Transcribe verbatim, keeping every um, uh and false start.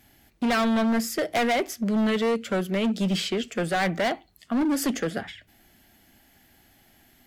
Planlaması evet bunları çözmeye girişir, çözer de ama nasıl çözer?